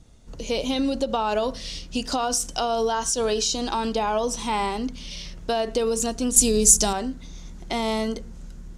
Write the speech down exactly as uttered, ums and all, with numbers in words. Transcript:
hit him with the bottle. He caused a laceration on Daryl's hand, but there was nothing serious done. And